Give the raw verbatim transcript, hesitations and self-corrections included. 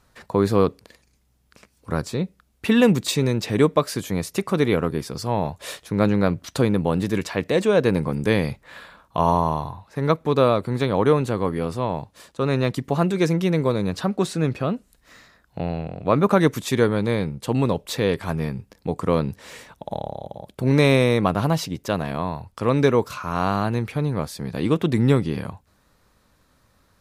거기서 뭐라지? 필름 붙이는 재료 박스 중에 스티커들이 여러 개 있어서 중간중간 붙어있는 먼지들을 잘 떼줘야 되는 건데 아, 생각보다 굉장히 어려운 작업이어서 저는 그냥 기포 한두 개 생기는 거는 그냥 참고 쓰는 편? 어, 완벽하게 붙이려면은 전문 업체에 가는 뭐 그런 어, 동네마다 하나씩 있잖아요. 그런 데로 가는 편인 것 같습니다. 이것도 능력이에요.